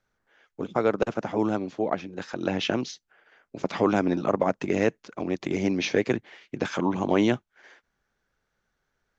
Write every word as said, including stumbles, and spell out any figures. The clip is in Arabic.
والحجر ده فتحوا لها من فوق عشان يدخل لها شمس، وفتحوا لها من الاربع اتجاهات او من اتجاهين مش فاكر يدخلوا لها ميه.